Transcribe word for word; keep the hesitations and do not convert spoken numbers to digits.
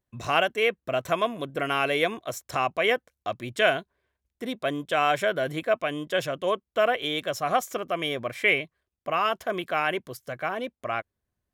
भारते प्रथमं मुद्रणालयम् अस्थापयत् अपि च त्रिपञ्चाशदधिकपञ्चशतोत्तरएकसहस्रतमे वर्षे प्राथमिकानि पुस्तकानि प्राक्